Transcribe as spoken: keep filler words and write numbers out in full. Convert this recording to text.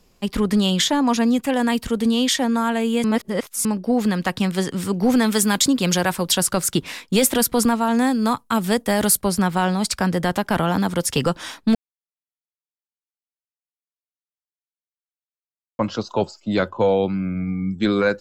najtrudniejsze, może nie tyle najtrudniejsze, no ale jest głównym takim, wy, głównym wyznacznikiem, że Rafał Trzaskowski jest rozpoznawalny, no a wy tę rozpoznawalność kandydata Karola Nawrockiego. Pan Trzaskowski jako wieloletni